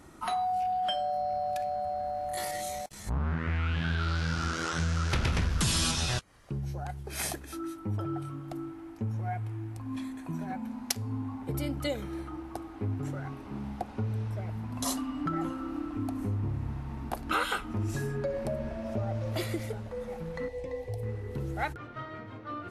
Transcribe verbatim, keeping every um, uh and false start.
Crap. Crap. Crap. Crap. It didn't do. Crap. Crap. Crap. Ah! Crap. Crap. Crap.